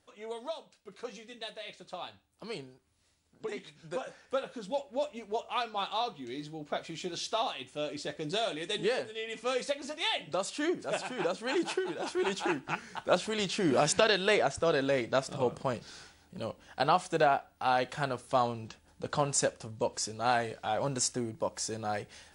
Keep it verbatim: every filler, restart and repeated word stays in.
You were robbed because you didn't have that extra time. I mean, but they, you, the, but but because what what you what I might argue is, well, perhaps you should have started thirty seconds earlier. Then yeah. you needed thirty seconds at the end. That's true. That's true. That's really true. That's really true. That's really true. I started late. I started late. That's the oh. whole point, you know. And after that, I kind of found the concept of boxing. I I understood boxing. I